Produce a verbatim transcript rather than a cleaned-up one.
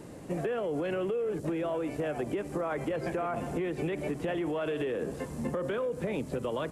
Bill, win or lose, we always have a gift for our guest star. Here's Nick to tell you what it is. For Bill Paints at the Lucky